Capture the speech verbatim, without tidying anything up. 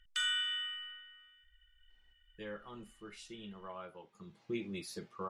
Their unforeseen arrival completely surprised